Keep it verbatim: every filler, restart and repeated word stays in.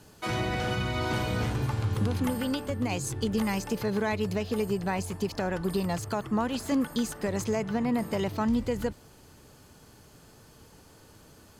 В новините днес, единайсети февруари две хиляди двайсет и втора година, Скот Морисън иска разследване на телефонните за